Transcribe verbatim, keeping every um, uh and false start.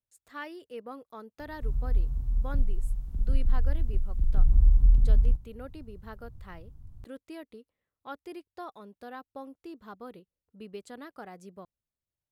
ସ୍ଥାୟୀ ଏବଂ ଅନ୍ତରା ରୂପରେ ବନ୍ଦିଶ୍ ଦୁଇ ଭାଗରେ ବିଭକ୍ତ, ଯଦି ତିନୋଟି ବିଭାଗ ଥାଏ, ତୃତୀୟଟି ଅତିରିକ୍ତ ଅନ୍ତରା ପଂକ୍ତି ଭାବରେ ବିବେଚନା କରାଯିବ ।